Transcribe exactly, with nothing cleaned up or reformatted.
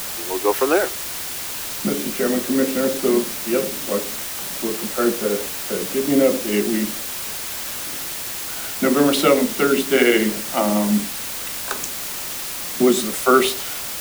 and we'll go from there. Mister Chairman, Commissioner, so, yep, like, we're prepared to, to give you an update. We, November seventh, Thursday, um, was the first